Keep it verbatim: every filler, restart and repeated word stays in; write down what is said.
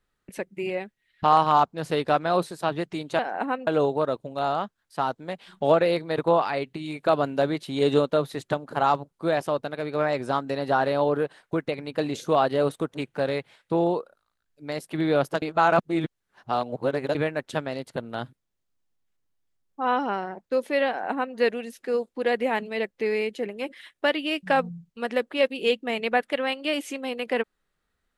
सकती है। हाँ हाँ, आपने सही कहा। मैं उस हिसाब से तीन अ, हम चार लोगों को रखूंगा साथ में। और एक मेरे को आईटी का बंदा भी चाहिए, जो मतलब सिस्टम खराब, कोई ऐसा होता है ना कभी कभी एग्जाम देने जा रहे हैं और कोई टेक्निकल इशू आ जाए उसको ठीक करे। तो मैं इसकी भी व्यवस्था की बार आप भी। हाँ, इवेंट अच्छा मैनेज करना। हाँ हाँ, तो फिर हम जरूर इसको पूरा ध्यान में रखते हुए चलेंगे। पर ये कब, मतलब कि अभी एक महीने बाद करवाएंगे या इसी महीने